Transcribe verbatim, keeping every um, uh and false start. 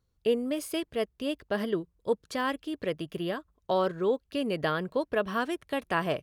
इनमें से प्रत्येक पहलू उपचार की प्रतिक्रिया और रोग के निदान को प्रभावित करता है।